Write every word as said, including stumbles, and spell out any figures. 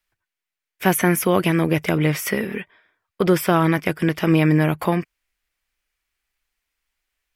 Fast sen såg han nog att jag blev sur och då sa han att jag kunde ta med mig några kompisar.